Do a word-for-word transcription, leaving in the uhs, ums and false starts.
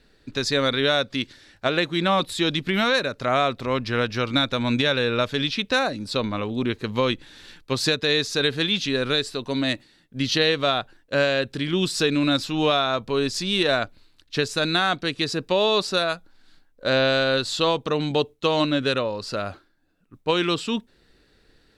Siamo arrivati all'equinozio di primavera, tra l'altro oggi è la giornata mondiale della felicità, insomma l'augurio è che voi possiate essere felici. Del resto, come diceva eh, Trilussa in una sua poesia, c'è sta nape che se posa eh, sopra un bottone de rosa, poi lo su